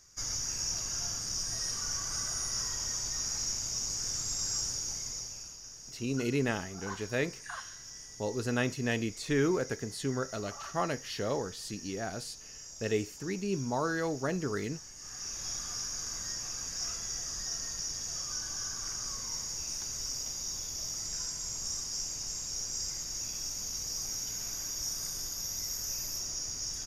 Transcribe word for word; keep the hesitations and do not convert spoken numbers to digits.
nineteen eighty-nine, don't you think? Well, it was in nineteen ninety-two at the Consumer Electronics Show, or C E S, that a three D Mario rendering